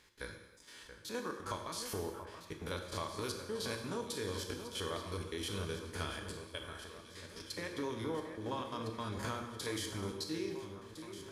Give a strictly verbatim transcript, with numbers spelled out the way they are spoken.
Several costs for toddlers present no sales or obligation of any kind. Schedule your one-on-one consultation with Steve